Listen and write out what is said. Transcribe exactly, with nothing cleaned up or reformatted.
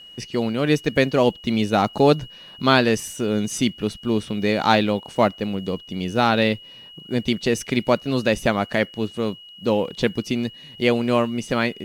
eu uneori este pentru a optimiza cod, mai ales în C plus plus, unde ai loc foarte mult de optimizare, în timp ce scrii poate nu-ți dai seama că ai pus vreo două, cel puțin e uneori mi se mai